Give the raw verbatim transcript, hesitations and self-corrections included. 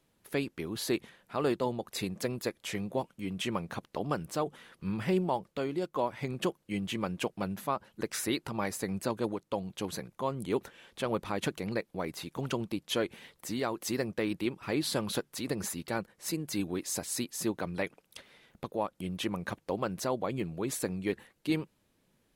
菲表示，考慮到目前正值全國原住民及島民週，唔希望對呢一個慶祝原住民族文化、歷史同埋成就嘅活動造成干擾，將會派出警力維持公眾秩序，只有指定地點喺上述指定時間先至會實施宵禁令。不過，原住民及島民週委員會成員兼